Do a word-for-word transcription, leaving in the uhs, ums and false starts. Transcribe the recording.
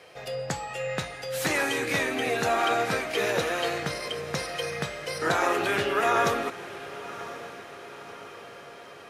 Feel you give me love again, round and round.